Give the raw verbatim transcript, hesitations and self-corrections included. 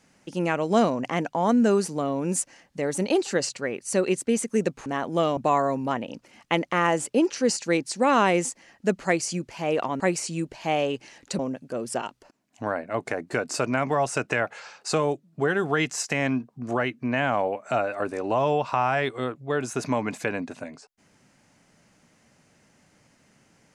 taking out a loan. And on those loans, there's an interest rate. So it's basically the that loan borrow money. And as interest rates rise, the price you pay on price you pay to loan goes up. Right. Okay, good. So now we're all set there. So where do rates stand right now? Uh, are they low, high? Or where does this moment fit into things?